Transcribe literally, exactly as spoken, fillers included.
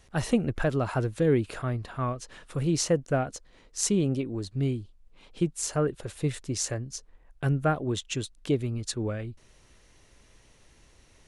I think the pedlar had a very kind heart, for he said that, seeing it was me, he'd sell it for fifty cents, and that was just giving it away.